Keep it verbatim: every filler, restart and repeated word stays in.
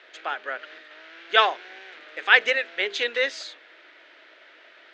spot, bro. Y'all, if I didn't mention this